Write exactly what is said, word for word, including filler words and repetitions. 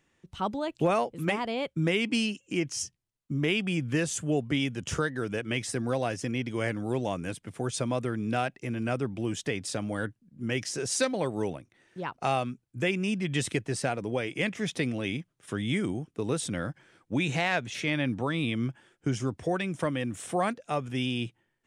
public? Well, is may- that it? Maybe it's maybe this will be the trigger that makes them realize they need to go ahead and rule on this before some other nut in another blue state somewhere makes a similar ruling. Yeah. Um, they need to just get this out of the way. Interestingly, for you, the listener, we have Shannon Bream, who's reporting from in front of the